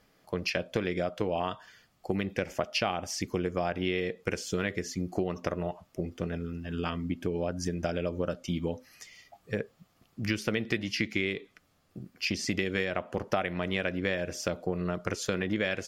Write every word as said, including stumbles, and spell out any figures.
concetto legato a come interfacciarsi con le varie persone che si incontrano appunto nel, nell'ambito aziendale lavorativo. Eh, giustamente dici che ci si deve rapportare in maniera diversa con persone diverse,